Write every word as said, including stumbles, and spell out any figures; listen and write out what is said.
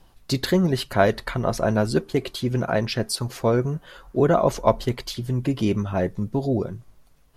Die Dringlichkeit kann aus einer subjektiven Einschätzung folgen oder auf objektiven Gegebenheiten beruhen.